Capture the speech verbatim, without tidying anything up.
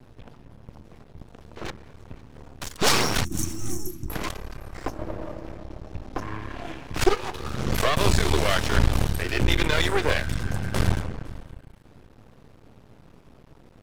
Bravo Zulu Archer. They didn't even know you were there.